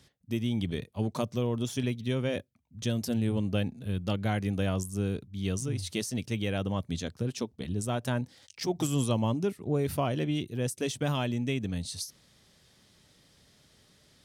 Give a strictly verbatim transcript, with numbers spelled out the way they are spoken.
dediğin gibi avukatlar ordusuyla gidiyor ve Jonathan Liew'un da Guardian'da yazdığı bir yazı hiç kesinlikle geri adım atmayacakları çok belli. Zaten çok uzun zamandır UEFA ile bir restleşme halindeydi Manchester.